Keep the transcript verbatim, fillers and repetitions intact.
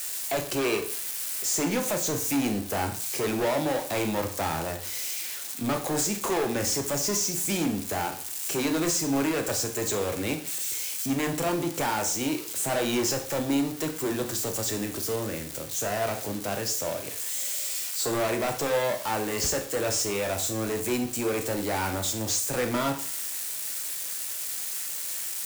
è che se io faccio finta che l'uomo è immortale, ma così come se facessi finta che io dovessi morire tra sette giorni, in entrambi i casi farei esattamente quello che sto facendo in questo momento, cioè raccontare storie. Sono arrivato alle sette la sera, sono le venti ore italiana, sono stremato